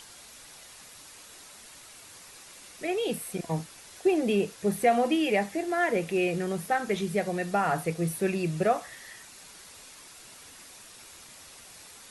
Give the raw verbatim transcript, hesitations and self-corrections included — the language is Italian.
Benissimo. Quindi possiamo dire, affermare che nonostante ci sia come base questo libro,